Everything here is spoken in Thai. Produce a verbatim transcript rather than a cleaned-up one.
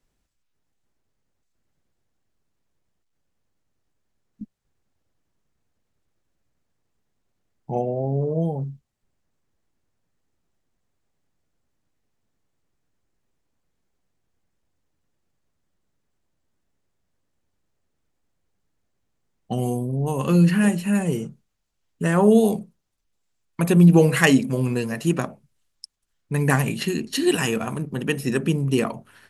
โอ้โอ้เออใช่ใช่แล้วมันจะมีวงไทยอีกวงหนึ่งอะที่แบบดังๆอีกชื่อชื่ออะไรวะมันมันจะเป็นศิลปินเดี่ยว